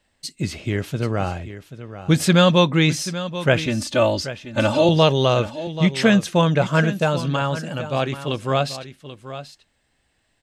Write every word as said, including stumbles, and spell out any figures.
is here for the ride. With some elbow grease, some elbow fresh, grease installs, fresh installs, and a whole lot of love, you transformed one hundred thousand miles and a body full of rust